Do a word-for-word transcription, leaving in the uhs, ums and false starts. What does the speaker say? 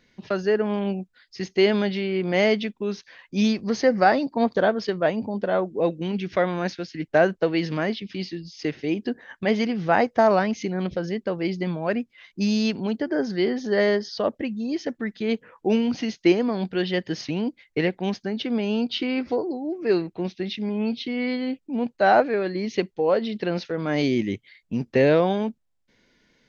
fazer um sistema de médicos e você vai encontrar, você vai encontrar algum de forma mais facilitada, talvez mais difícil de ser feito, mas ele vai estar tá lá ensinando a fazer, talvez demore, e muitas das vezes é só preguiça, porque um sistema, um projeto assim, ele é constantemente volúvel, constantemente mutável ali, você pode transformar ele. Então,